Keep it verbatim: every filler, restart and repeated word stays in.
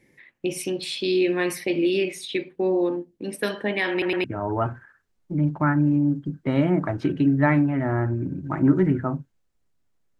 me sentir mais feliz, tipo, instantaneamente. Đồ à, liên quan kinh tế, quản trị kinh doanh hay là ngoại ngữ gì không?